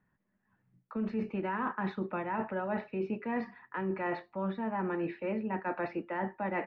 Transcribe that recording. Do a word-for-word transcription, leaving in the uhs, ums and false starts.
Consistirà a superar proves físiques en què es posa de manifest la capacitat per a